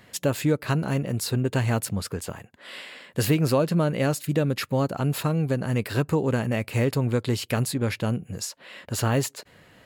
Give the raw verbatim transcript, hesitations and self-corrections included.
dafür kann ein entzündeter Herzmuskel sein. Deswegen sollte man erst wieder mit Sport anfangen, wenn eine Grippe oder eine Erkältung wirklich ganz überstanden ist. Das heißt,